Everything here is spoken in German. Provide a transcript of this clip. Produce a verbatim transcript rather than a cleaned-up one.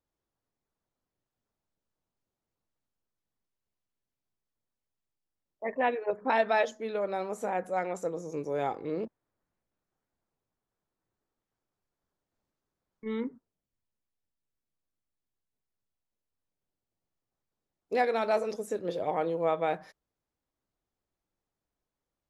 Ja klar, diese Fallbeispiele und dann musst du halt sagen, was da los ist und so, ja. Mhm. Mhm. Ja, genau, das interessiert mich auch an Jura, weil